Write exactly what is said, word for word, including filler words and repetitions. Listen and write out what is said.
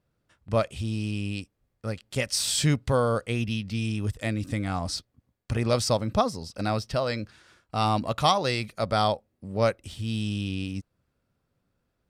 but he like gets super A D D with anything else. But he loves solving puzzles. And I was telling um, a colleague about what he